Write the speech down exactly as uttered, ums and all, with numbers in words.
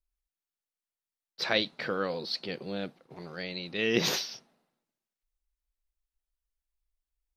Tight curls get limp on rainy days.